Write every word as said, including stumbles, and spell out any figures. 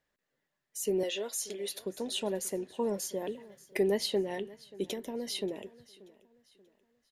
Ces nageurs s'illustrent autant sur la scène provinciale que nationale et qu'internationale.